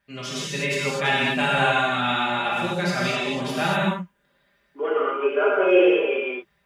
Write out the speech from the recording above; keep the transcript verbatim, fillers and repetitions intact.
No sé si tenéis localizada la foca, ¿sabéis cómo está? Bueno, en mi caso, eh,